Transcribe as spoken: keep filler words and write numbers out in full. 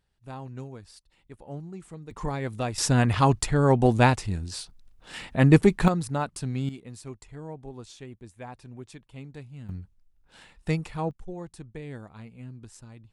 Thou knowest, if only from the cry of thy Son, how terrible that is. And if it comes not to me in so terrible a shape as that in which it came to him, think how poor to bear I am beside him.